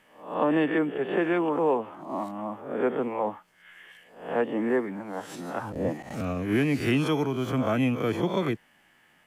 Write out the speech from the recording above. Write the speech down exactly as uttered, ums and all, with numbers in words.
네, 지금 대체적으로 어, 어쨌든 뭐 잘 진행되고 있는 것 같습니다. 예. 아, 의원님 개인적으로도 좀 많이 그러니까 효과가 있...